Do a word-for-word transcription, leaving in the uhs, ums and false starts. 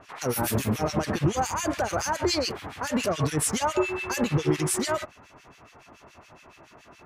Pengalaman kedua antar adik. Adik kalau boleh siap, adik pemilik siap.